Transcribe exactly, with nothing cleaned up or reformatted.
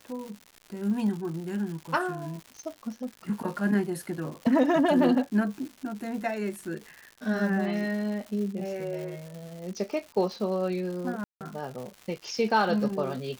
通って海の方に出るのかしらね。そっかそっか。よくわかんないですけど、乗ってみたいです。あね、いいですね。じゃあ結構そういう、なんだろう、歴史があるところに行